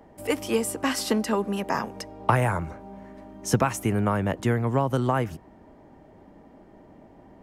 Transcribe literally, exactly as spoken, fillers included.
Fifth year Sebastian told me about. I am. Sebastian and I met during a rather lively...